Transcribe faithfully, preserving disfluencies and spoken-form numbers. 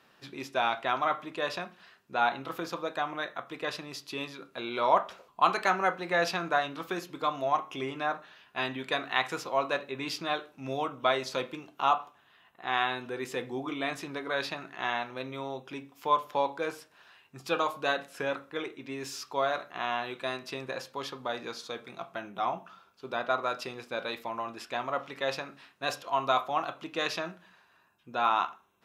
is the camera application. The interface of the camera application is changed a lot. On the camera application, the interface become more cleaner and you can access all that additional mode by swiping up, and there is a Google Lens integration, and when you click for focus, instead of that circle it is square, and you can change the exposure by just swiping up and down. So that are the changes that I found on this camera application. Next, on the phone application, the